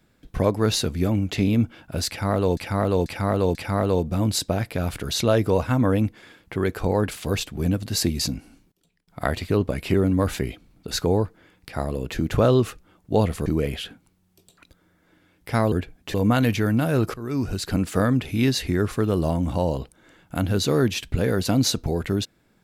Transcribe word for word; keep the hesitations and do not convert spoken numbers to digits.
Progress of young team as Carlow Carlow Carlow Carlow bounce back after Sligo hammering to record first win of the season. Article by Kieran Murphy. The score, Carlow two twelve, Waterford two eight. Carlow manager Niall Carew has confirmed he is here for the long haul and has urged players and supporters